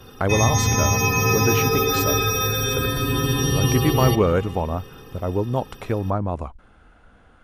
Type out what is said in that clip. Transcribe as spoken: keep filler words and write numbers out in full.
I will ask her whether she thinks so, said Philip. I give you my word of honour that I will not kill my mother.